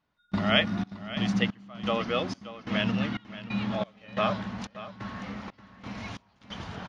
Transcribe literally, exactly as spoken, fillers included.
All right, all right. Please take your five dollar bills, dollar randomly, randomly off the top, top.